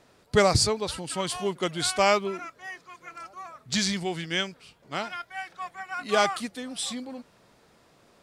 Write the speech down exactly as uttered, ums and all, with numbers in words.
Operação das funções públicas do Estado, desenvolvimento, né? E aqui tem um símbolo